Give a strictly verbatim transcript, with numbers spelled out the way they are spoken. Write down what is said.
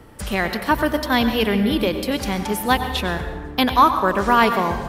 care to cover the time Hayter needed to attend his lecture. An awkward arrival.